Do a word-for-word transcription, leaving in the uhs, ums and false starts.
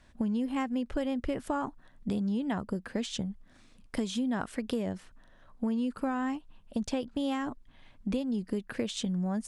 When you have me put in pitfall, then you not good Christian, 'cause you not forgive. When you cry and take me out, then you good Christian once